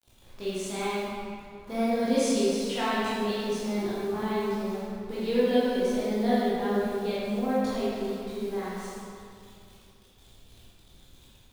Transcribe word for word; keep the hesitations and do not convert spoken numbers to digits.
They sang. Then Odysseus tried to make his men unbind him, but Eurylochus and another bound him yet more tightly to the mast.